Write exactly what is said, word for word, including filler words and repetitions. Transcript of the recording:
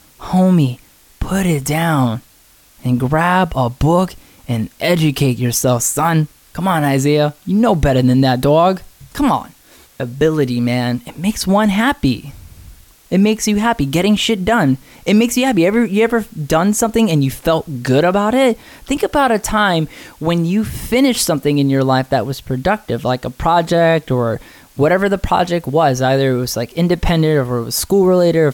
Homie, put it down and grab a book and educate yourself, son. Come on, Isaiah. You know better than that, dog. Come on. Ability, man. It makes one happy. It makes you happy. Getting shit done. It makes you happy. You ever, you ever done something and you felt good about it? Think about a time when you finished something in your life that was productive, like a project or whatever the project was. Either it was like independent or it was school related or